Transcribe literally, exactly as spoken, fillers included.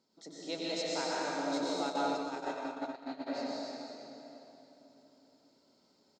to give this platform to a lot of